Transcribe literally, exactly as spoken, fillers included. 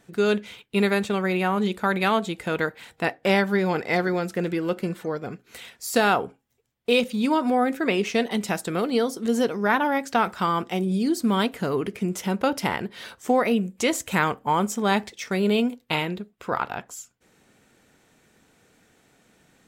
good interventional radiology, cardiology coder that everyone, everyone's going to be looking for them. So if you want more information and testimonials, visit rad r x dot com and use my code contempo ten for a discount on select training and products.